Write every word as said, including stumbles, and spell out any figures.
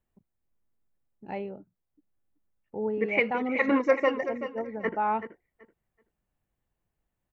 ايوه. بتحبي وبتاع نور بتحبي الشريف المسلسل برضه ده؟ اللي كان متجوز اربعه.